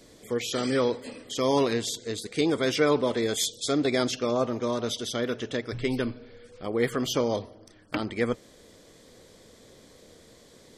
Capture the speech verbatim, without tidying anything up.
First Samuel, Saul is, is the king of Israel, but he has sinned against God, and God has decided to take the kingdom away from Saul and to give it